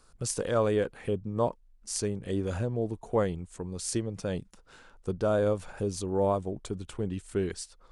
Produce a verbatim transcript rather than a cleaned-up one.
Mister Elliot had not seen either him or the Queen from the seventeenth, the day of his arrival, to the twenty-first.